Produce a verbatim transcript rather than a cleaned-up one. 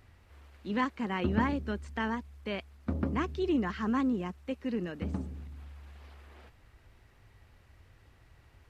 岩から岩へと伝わってなきりの浜にやってくるのです。